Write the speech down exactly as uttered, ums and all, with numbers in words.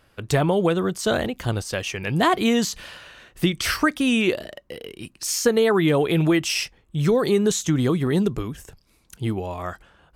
a demo, whether it's uh, any kind of session. And that is the tricky uh, scenario in which you're in the studio, you're in the booth, you are